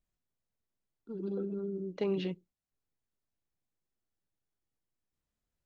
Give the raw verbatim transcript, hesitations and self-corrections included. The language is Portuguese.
Hum, entendi.